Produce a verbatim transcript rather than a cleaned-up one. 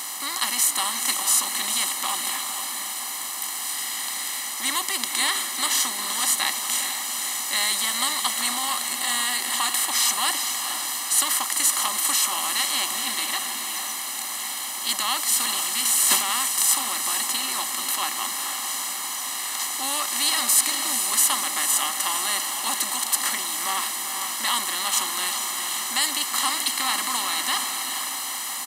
er i stand til også å kunne hjelpe andre. Vi må bygge nasjonen vår sterk eh, gjennom at vi må eh, ha et forsvar som faktisk kan forsvare egne innbyggere. I dag så ligger vi svært sårbare til i åpent farvann. Og vi ønsker gode samarbeidsavtaler og et godt klima med andre nasjoner. Men vi kan ikke være blåøyde.